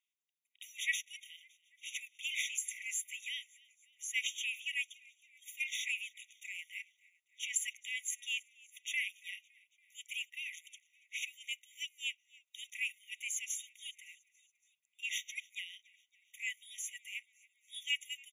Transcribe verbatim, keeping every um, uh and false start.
Дуже шкода, що більшість християн все ще вірить у фальшиві доктрини чи сектантські вчення, котрі кажуть, що вони повинні дотримуватися суботи і щодня приносити молитви